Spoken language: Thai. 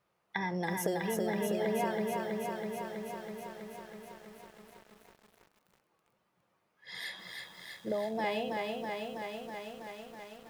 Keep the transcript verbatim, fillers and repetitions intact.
อ่านหนังสือให้มันมีระยะรู้ไหม